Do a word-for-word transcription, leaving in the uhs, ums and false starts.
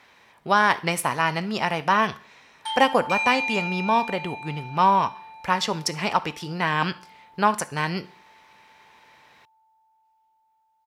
ว่าในศาลานั้นมีอะไรบ้างปรากฏว่าใต้เตียงมีหม้อกระดูกอยู่หนึ่งหม้อพระชมจึงให้เอาไปทิ้งน้ำนอกจากนั้น